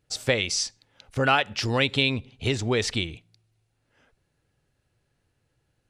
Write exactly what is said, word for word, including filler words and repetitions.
face for not drinking his whiskey.